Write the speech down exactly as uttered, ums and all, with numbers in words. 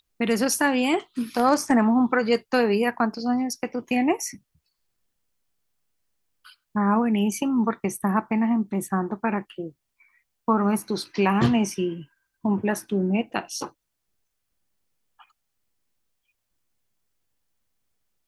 Pero eso está bien. Todos tenemos un proyecto de vida. ¿Cuántos años es que tú tienes? Ah, buenísimo, porque estás apenas empezando para que formes tus planes y cumplas tus metas.